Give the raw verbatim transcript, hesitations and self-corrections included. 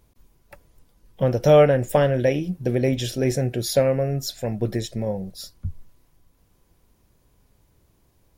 On the third and final day, the villagers listened to sermons from Buddhist monks.